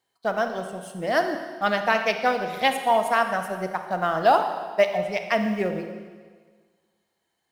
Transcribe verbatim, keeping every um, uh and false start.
département de ressources humaines, en étant quelqu'un de responsable dans ce département-là, bien, on vient améliorer.